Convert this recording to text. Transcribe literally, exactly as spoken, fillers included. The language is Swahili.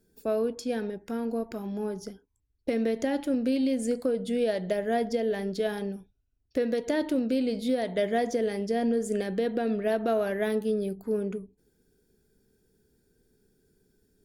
tofauti yamepangwa pamoja. Pembe tatu mbili ziko juu ya daraja la njano. Pembe tatu mbili juu ya daraja la njano zinabeba mraba wa rangi nyekundu.